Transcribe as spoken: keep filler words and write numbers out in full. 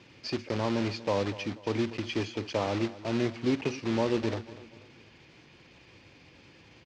Diversi fenomeni storici, politici e sociali hanno influito sul modo di raccontare